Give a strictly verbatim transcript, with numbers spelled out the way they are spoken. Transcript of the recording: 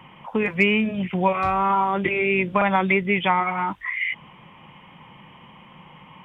crever, il voit les, voilà, les déjà